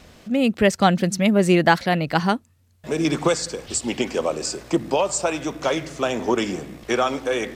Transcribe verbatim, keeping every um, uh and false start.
में एक press conference में वजीर दाखिला ने कहा, मेरी रिक्वेस्ट है इस मीटिंग के हवाले से कि बहुत सारी जो काइट फ्लाइंग हो रही है ईरान